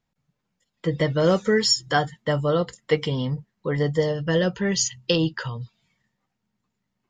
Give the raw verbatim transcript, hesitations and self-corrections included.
The developers that developed the game were the developers Acom.